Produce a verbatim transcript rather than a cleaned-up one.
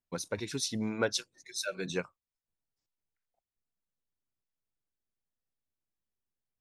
Moi, c'est pas quelque chose qui m'attire plus que ça, à vrai dire.